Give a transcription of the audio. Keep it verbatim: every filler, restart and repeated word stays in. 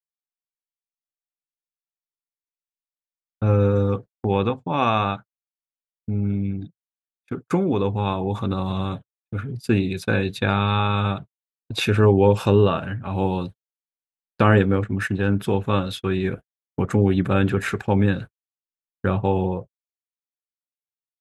呃，我的话，嗯，就中午的话，我可能就是自己在家，其实我很懒，然后当然也没有什么时间做饭，所以我中午一般就吃泡面。然后